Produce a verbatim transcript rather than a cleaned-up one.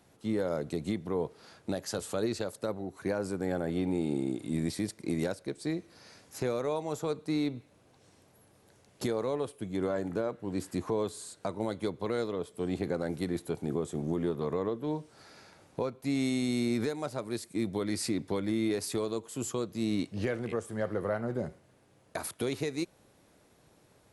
και Κύπρο να εξασφαλίσει αυτά που χρειάζεται για να γίνει η διάσκεψη. Θεωρώ όμως ότι και ο ρόλος του κ. Άιντα, που δυστυχώς ακόμα και ο πρόεδρος τον είχε καταγγείλει στο Εθνικό Συμβούλιο το ρόλο του, ότι δεν μας θα βρίσκει πολύ, πολύ αισιόδοξους ότι... Γέρνει προς τη μία πλευρά εννοείται. Αυτό είχε δει.